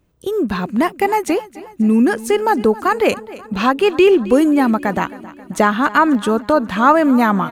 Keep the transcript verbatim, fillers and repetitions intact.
ᱤᱧ ᱵᱷᱟᱵᱱᱟᱜ ᱠᱟᱱᱟ ᱡᱮ ᱱᱩᱱᱟᱹᱜ ᱥᱮᱨᱢᱟ ᱫᱳᱠᱟᱱ ᱨᱮ ᱵᱷᱟᱜᱮ ᱰᱤᱞ ᱵᱟᱹᱧ ᱧᱟᱢ ᱟᱠᱟᱫᱟ ᱡᱟᱦᱟᱸ ᱟᱢ ᱡᱚᱛᱚ ᱫᱷᱟᱣ ᱮᱢ ᱧᱟᱢᱟ ᱾